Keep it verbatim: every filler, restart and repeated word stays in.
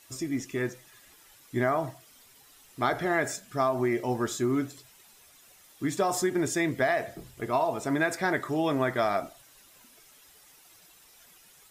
see these kids, you know, my parents probably oversoothed. We used to all sleep in the same bed, like all of us. I mean, that's kind of cool and like a